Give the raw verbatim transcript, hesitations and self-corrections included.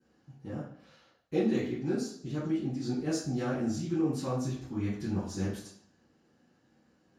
Ja? Endergebnis, ich habe mich in diesem ersten Jahr in siebenundzwanzig Projekte noch selbst